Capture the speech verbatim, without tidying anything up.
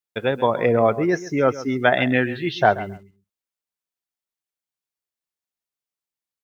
با اراده سیاسی و انرژی شویم.